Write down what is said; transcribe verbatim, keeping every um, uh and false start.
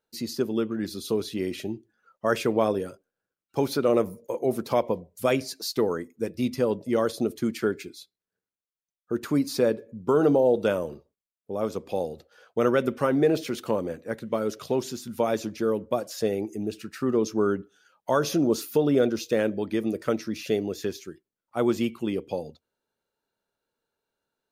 Civil Liberties Association, Harsha Walia, posted on a over top a Vice story that detailed the arson of two churches. Her tweet said, "Burn them all down." Well, I was appalled when I read the Prime Minister's comment, echoed by his closest advisor, Gerald Butts, saying, in Mister Trudeau's word, arson was fully understandable given the country's shameless history. I was equally appalled.